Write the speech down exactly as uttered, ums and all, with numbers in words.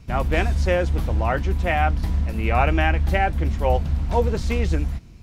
Now Bennett says with the larger tabs and the automatic tab control over the season,